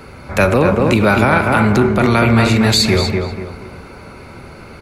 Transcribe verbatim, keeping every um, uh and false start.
L'espectador divaga endut per la imaginació.